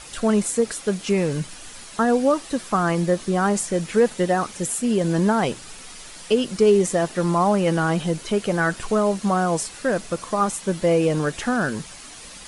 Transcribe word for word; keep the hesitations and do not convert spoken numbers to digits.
twenty-sixth of June. I awoke to find that the ice had drifted out to sea in the night. Eight days after Molly and I had taken our twelve miles trip across the bay and return.